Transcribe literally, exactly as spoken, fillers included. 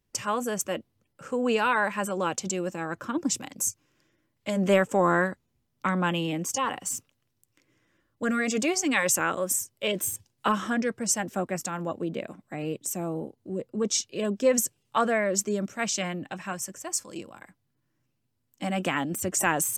tells us that who we are has a lot to do with our accomplishments and therefore our money and status. When we're introducing ourselves, it's one hundred percent focused on what we do, right? So, which, you know, gives others the impression of how successful you are. And again, success